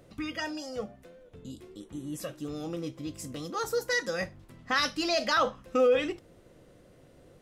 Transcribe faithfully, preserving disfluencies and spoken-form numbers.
pergaminho. E, e isso aqui é um Omnitrix bem do assustador. Ah, que legal! Ele